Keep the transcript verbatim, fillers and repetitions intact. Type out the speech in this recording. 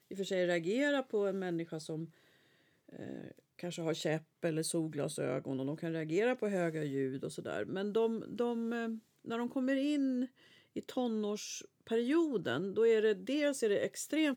i och för sig reagera på en människa som eh, kanske har käpp eller solglasögon, och de kan reagera på höga ljud och sådär. Men de, de, när de kommer in i tonårsperioden, då är det dels är det extremt